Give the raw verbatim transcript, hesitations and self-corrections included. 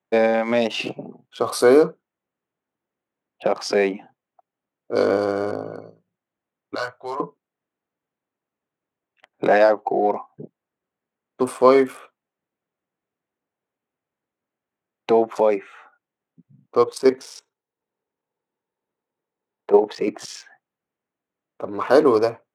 آه ماشي. شخصية. شخصية. آه لاعب كورة. لاعب كورة. توب فايف. توب فايف. توب سكس. توب سكس. طب ما حلو ده.